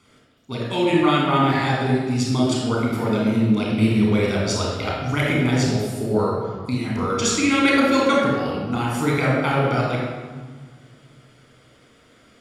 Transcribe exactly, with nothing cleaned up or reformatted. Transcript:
like Odin Ron Rama had these monks working for them in like maybe a way that was like yeah, recognizable for the emperor, just to, you know, make him feel comfortable and not freak out, out about like